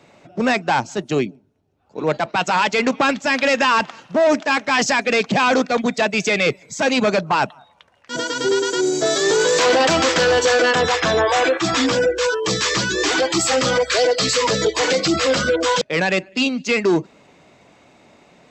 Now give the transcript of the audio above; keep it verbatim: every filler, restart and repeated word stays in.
पुन्हा एकदा सज्ज होईल. खोलवा टप्प्याचा हा चेंडू पंचांकडे जात बोट आकाशाकडे, खेळाडू तंबूच्या दिशेने. सनी भगत बाद. येणारे तीन चेंडू